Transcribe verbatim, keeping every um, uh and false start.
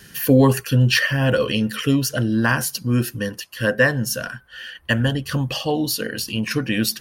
Fourth Concerto includes a last movement cadenza, and many composers introduced